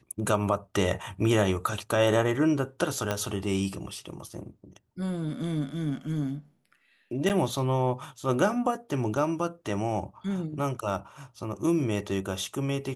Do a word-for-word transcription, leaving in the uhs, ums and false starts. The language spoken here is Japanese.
頑張って未来を書き換えられるんだったら、それはそれでいいかもしれませんね。うんうんうんうん。でも、その、その頑張っても頑張っても、うん。なんか、その運命というか宿命的